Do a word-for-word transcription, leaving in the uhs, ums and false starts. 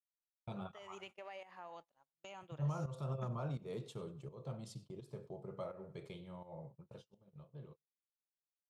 No te Nada. diré que vayas a otra. Ve a Nada mal, no Honduras. está nada mal y de hecho yo también si quieres te puedo preparar un pequeño resumen, ¿no? de lo